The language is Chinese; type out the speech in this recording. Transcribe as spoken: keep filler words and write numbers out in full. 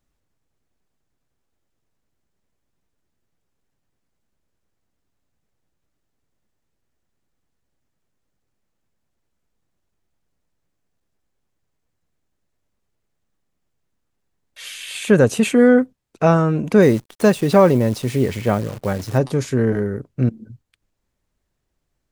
是的，其实，嗯，对，在学校里面其实也是这样一种关系，他就是，嗯。